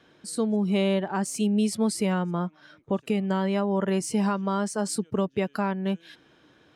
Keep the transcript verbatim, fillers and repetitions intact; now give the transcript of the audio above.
Su mujer a sí mismo se ama, porque nadie aborrece jamás a su propia carne,